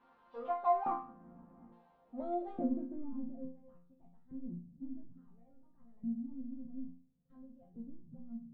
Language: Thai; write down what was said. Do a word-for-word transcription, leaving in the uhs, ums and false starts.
เห็นแก่ตัวมึงก็เห็นแก่ตัวเอาตัวเองเป็นหลักที่แต่จะให้มึงจะถามเลยมันต้องการอะไรมึงให้มึงให้เขาเนี่ยอ่ะมึงเปลี่ยนดูสิยังไง